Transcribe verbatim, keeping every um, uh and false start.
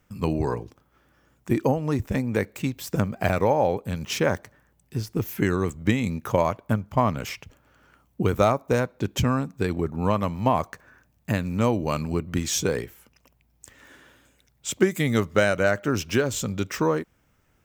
in the world. The only thing that keeps them at all in check is the fear of being caught and punished. Without that deterrent, they would run amok, and no one would be safe. Speaking of bad actors, Jess in Detroit